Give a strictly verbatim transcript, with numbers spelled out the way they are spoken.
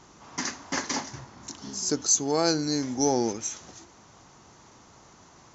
сексуальный голос